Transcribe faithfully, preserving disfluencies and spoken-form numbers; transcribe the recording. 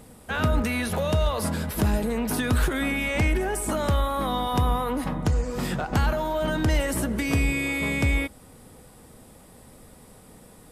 Around these walls, fighting to create a song. I don't wanna miss a beat.